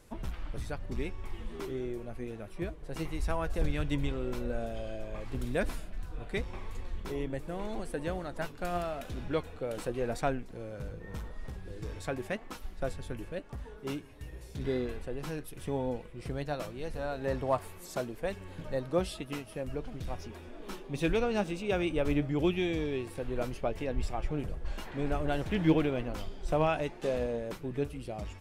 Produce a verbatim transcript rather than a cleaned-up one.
parce que ça a coulé et on a fait les toitures. Ça, ça a terminé en deux mille neuf, ok. Et maintenant, c'est-à-dire on attaque le bloc, c'est-à-dire la salle, euh, la salle de fête, ça c'est la salle de fête, et c'est-à-dire sur le chemin à l'arrière, c'est l'aile droite salle de fête, l'aile gauche c'est un bloc administratif. Mais ce bloc administratif, il y avait, il y avait le bureau de, de la municipalité, l'administration dedans. Mais on n'a plus de bureau de maintenant. Ça va être euh, pour d'autres usages.